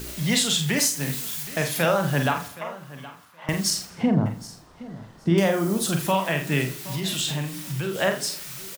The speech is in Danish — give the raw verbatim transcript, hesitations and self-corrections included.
Jesus vidste, at faderen havde lagt hans hænder. Det er jo et udtryk for, at Jesus han ved alt.